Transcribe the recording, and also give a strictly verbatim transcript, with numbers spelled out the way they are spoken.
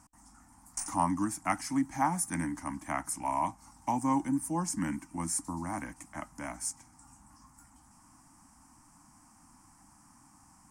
Congress actually passed an income tax law, although enforcement was sporadic at best.